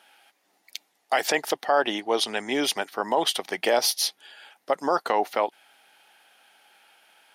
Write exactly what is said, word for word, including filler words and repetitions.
I think the party was an amusement for most of the guests, but Mirko felt